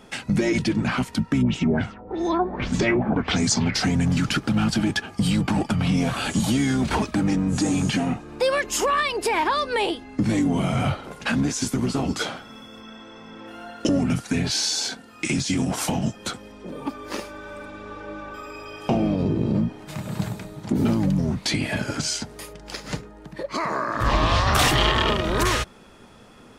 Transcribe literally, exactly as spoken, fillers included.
They didn't have to be here. They had a place on the train and you took them out of it. You brought them here. You put them in danger. They were trying to help me! They were. And this is the result. All of this is your fault. Oh, no more tears.